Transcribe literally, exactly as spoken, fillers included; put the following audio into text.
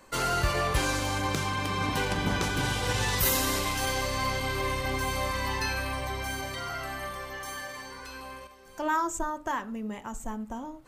Kalau sao tại mình mày ở Sam tao